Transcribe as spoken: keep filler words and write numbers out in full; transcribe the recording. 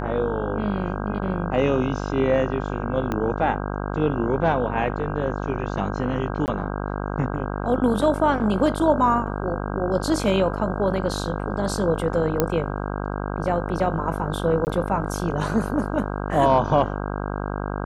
还有嗯嗯，还有一些就是什么卤肉饭，这个卤肉饭我还真的就是想现在去做呢。哦，卤肉饭你会做吗？我我我之前有看过那个食谱，但是我觉得有点比较比较麻烦，所以我就放弃了。哦，